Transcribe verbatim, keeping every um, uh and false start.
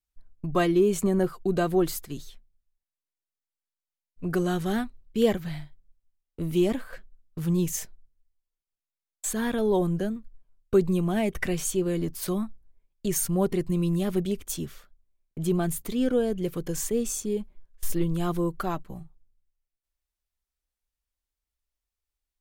болезненных удовольствий. Глава первая. Вверх-вниз. Сара Лондон поднимает красивое лицо и смотрит на меня в объектив, демонстрируя для фотосессии слюнявую капу.